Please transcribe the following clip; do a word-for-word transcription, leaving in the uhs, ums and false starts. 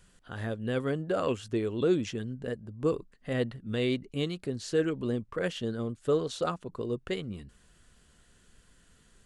I have never indulged the illusion that the book had made any considerable impression on philosophical opinion.